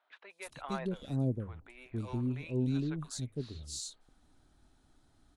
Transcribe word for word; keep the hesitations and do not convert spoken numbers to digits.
If they get either, it will be only as a grace.